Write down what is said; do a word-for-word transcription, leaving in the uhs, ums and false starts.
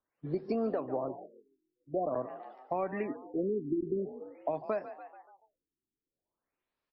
Within the walls, there are hardly any buildings of a